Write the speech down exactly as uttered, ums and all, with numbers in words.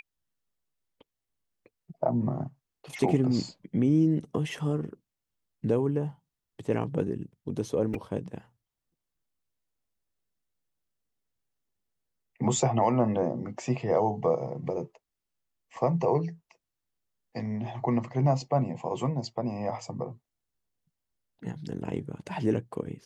أما تفتكر فوق م- بس. مين اشهر دولة بتلعب بدل؟ وده سؤال مخادع. بص احنا قلنا ان المكسيك هي اول ب- بلد، فانت قلت ان احنا كنا فاكرينها اسبانيا، فاظن اسبانيا هي احسن بلد. يا ابن اللعيبة، تحليلك كويس.